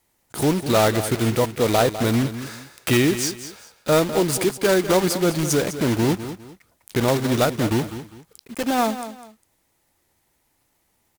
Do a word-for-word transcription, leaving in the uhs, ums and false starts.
Grundlage für den Doktor Lightman gilt. Ähm, und es gibt ja, glaube ich, sogar diese Eggman Group, genauso wie die Lightman Group. Genau.